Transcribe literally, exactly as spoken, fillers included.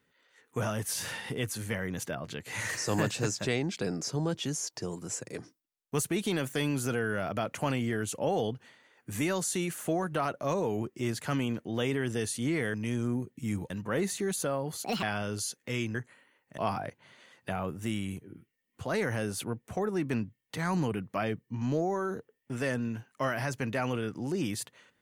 Well, it's it's very nostalgic. So much has changed, and so much is still the same. Well, speaking of things that are about twenty years old, V L C four point oh is coming later this year. New, you embrace yourselves as a I. Now, the player has reportedly been downloaded by more than, or it has been downloaded at least